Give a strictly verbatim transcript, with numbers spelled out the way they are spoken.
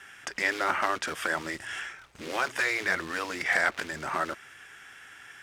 in the Hunter family, one thing that really happened in the Hunter